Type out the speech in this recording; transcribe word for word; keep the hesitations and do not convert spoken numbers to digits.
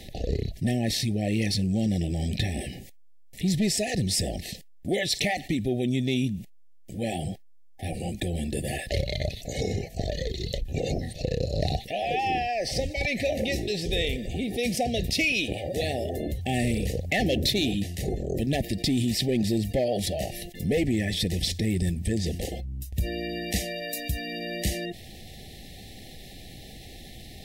Now I see why he hasn't won in a long time. He's beside himself. Where's cat people when you need... Well, I won't go into that. Ah, somebody come get this thing. He thinks I'm a T. Well, I am a T, but not the T he swings his balls off. Maybe I should have stayed invisible.